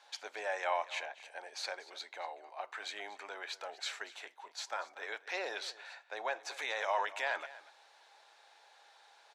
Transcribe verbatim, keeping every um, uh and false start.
the V A R check, and it said it was a goal. I presumed Lewis Dunk's free kick would stand. It appears they went to V A R again.